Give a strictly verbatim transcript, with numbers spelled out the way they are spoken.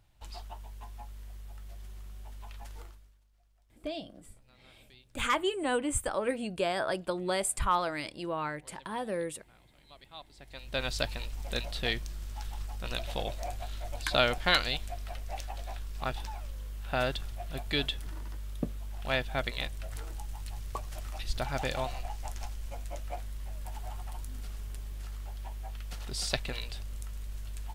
things. Have you noticed the older you get, like the less tolerant you are to others? It might be half a second, then a second, then two, and then four. So apparently, I've heard a good way of having it is to have it on the second